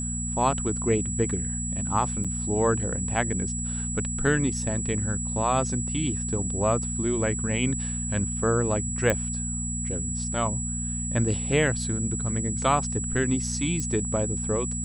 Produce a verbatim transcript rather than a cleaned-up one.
fought with great vigor, and often floored her antagonist, but Pirnie sent in her claws and teeth till blood flew like rain, and fur like drift, driven snow, and the hare soon becoming exhausted, Pirnie seized it by the throat,